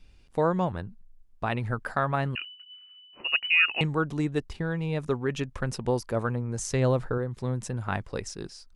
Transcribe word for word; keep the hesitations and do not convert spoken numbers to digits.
For a moment, binding her carmine inwardly the tyranny of the rigid principles governing the sale of her influence in high places.